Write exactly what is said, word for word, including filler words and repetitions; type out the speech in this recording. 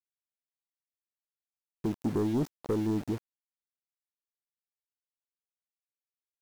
У тебя есть коллеги?